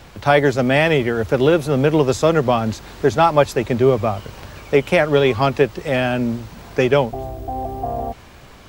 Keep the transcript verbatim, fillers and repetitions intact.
The tiger's a man-eater. If it lives in the middle of the Sundarbans, there's not much they can do about it. They can't really hunt it, and they don't.